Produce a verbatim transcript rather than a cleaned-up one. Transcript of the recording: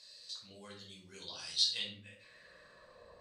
more than you realize. And